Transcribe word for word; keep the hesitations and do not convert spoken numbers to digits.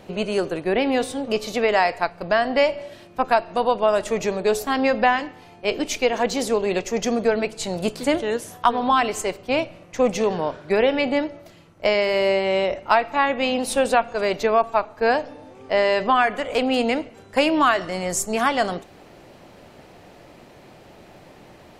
Bir yıldır göremiyorsun. Geçici velayet hakkı bende. Fakat baba bana çocuğumu göstermiyor. Ben e, üç kere haciz yoluyla çocuğumu görmek için gittim. Ama maalesef ki çocuğumu göremedim. E, Alper Bey'in söz hakkı ve cevap hakkı e, vardır eminim. Kayınvalideniz Nihal Hanım